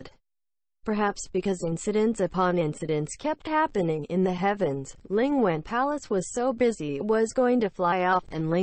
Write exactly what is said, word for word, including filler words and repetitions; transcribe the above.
Perhaps because incidents upon incidents kept happening in the heavens, Ling Wen Palace was so busy it was going to fly off, and Ling